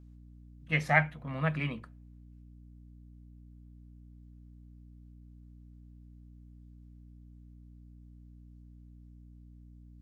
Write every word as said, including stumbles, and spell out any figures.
Exacto, como una clínica.